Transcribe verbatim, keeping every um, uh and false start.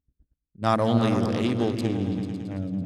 not only is able to um,